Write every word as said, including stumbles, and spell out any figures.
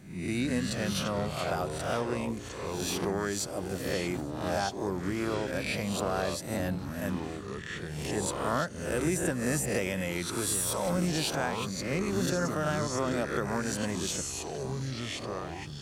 Be intentional about telling the stories of the faith that were real, that changed lives, and and kids aren't, at least in this day and age, with so many distractions. Maybe when Jennifer and I were growing up, there weren't as many distractions.